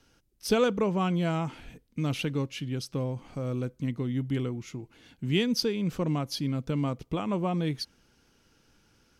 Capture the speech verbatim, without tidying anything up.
celebrowania naszego trzydziestoletniego jubileuszu. Więcej informacji na temat planowanych